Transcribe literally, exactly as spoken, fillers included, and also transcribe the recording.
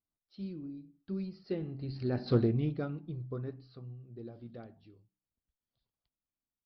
Ĉiuj tuj sentis la solenigan imponecon de la vidaĵo.